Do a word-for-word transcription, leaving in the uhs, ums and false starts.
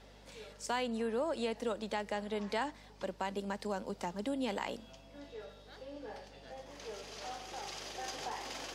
Selain euro, ia turut didagang rendah berbanding mata wang utama dunia lain.